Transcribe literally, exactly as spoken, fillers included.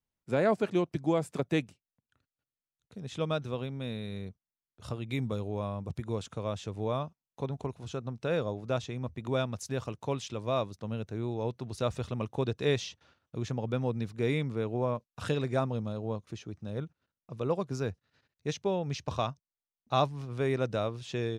זה היה הופך להיות פיגוע אסטרטגי. כן, יש לא מעט דברים אה, חריגים באירוע, בפיגוע שקרה השבוע. קודם כל, כמו שאתה מתאר, העובדה שאם הפיגוע היה מצליח על כל שלביו, זאת אומרת, היו, האוטובוס היה הופך למלכודת אש, היו שם הרבה מאוד נפגעים, ואירוע אחר לגמרי מהאירוע כפי שהוא התנהל. אבל לא רק זה, יש פה משפחה, אב וילדיו,